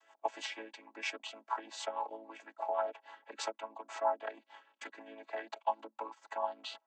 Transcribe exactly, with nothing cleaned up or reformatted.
Officiating bishops and priests are always required, except on Good Friday, to communicate under both kinds.